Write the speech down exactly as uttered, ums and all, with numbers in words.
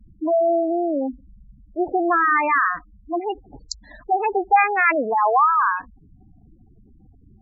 มึงนี่คุณนายอ่ะมันให้มันให้กูแก้งานอีกแล้วว่า